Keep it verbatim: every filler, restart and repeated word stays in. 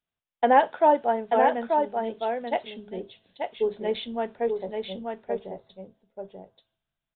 An outcry by environmental, outcry by environmental protection groups caused nationwide protests nationwide protests against the project.